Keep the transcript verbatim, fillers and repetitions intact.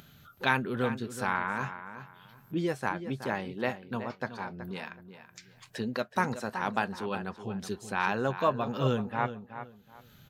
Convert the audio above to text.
การอุดมศึกษาวิทยาศาสตร์วิจัยและนวัตกรรมเนี่ยถึงกับตั้งสถาบันสุวรรณภูมิศึกษาแล้วก็บังเอิญครับ